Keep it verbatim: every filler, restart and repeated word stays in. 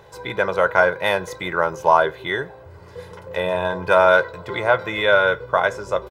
Speed Demos Archive and Speedruns Live here. And uh, do we have the uh, prizes up